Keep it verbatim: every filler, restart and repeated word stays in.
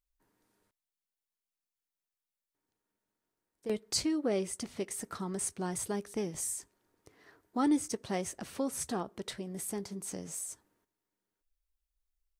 There are two ways to fix a comma splice like this. One is to place a full stop between the sentences.